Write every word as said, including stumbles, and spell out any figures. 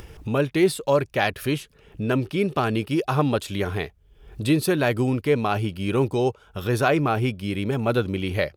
ملٹیس اور Kate fish نمکین پانی کی اہم مچھلیاں ہیں جن سے لیگون کے ماہی گیروں کو غذائی ماہی گیری میں مدد ملی ہے۔